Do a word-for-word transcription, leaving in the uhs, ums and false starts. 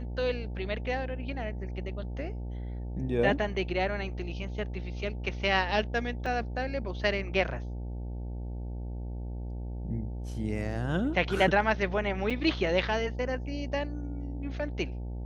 el primer creador original, del que te conté, ¿Ya? tratan de crear una inteligencia artificial que sea altamente adaptable para usar en guerras. ¿Ya? Que aquí la trama se pone muy brígida, deja de ser así tan infantil.